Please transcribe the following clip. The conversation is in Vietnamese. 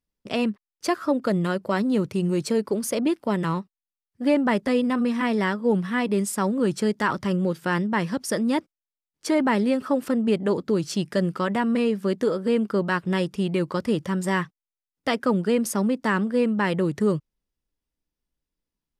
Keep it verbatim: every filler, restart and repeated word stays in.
Em, chắc không cần nói quá nhiều thì người chơi cũng sẽ biết qua nó. Game bài Tây năm mươi hai lá gồm hai đến sáu người chơi tạo thành một ván bài hấp dẫn nhất. Chơi bài liêng không phân biệt độ tuổi, chỉ cần có đam mê với tựa game cờ bạc này thì đều có thể tham gia. Tại cổng game sáu mươi tám game bài đổi thưởng.